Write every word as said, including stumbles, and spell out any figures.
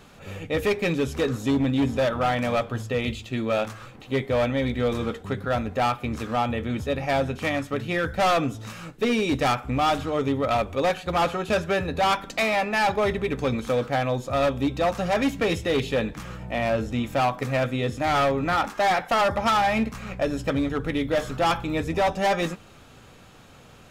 If it can just get zoom and use that Rhino upper stage to uh, to get going, maybe do a little bit quicker on the dockings and rendezvous, it has a chance. But here comes the docking module, or the uh, electrical module, which has been docked and now going to be deploying the solar panels of the Delta Heavy space station, as the Falcon Heavy is now not that far behind, as it's coming in for a pretty aggressive docking, as the Delta Heavy is